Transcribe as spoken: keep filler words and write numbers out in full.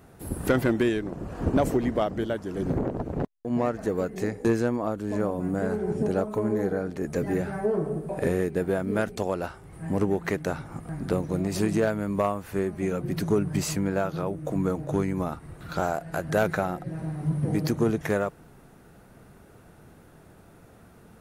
fɛn bɛ yen nɔ n'a foli b'a bɛɛ lajɛlen ye. Omar Jabate, deuxième adjoint au maire de la commune rurale de Dabia, et Dabia maire Togola, Moribo Keta. Donc on est à même pas fait bitukol bisimila ka ukumbe koyima ka adaka bitukol kera